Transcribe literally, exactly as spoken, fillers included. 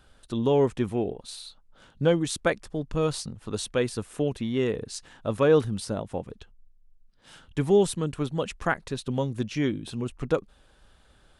The law of divorce. No respectable person for the space of forty years availed himself of it. Divorcement was much practised among the Jews and was productive.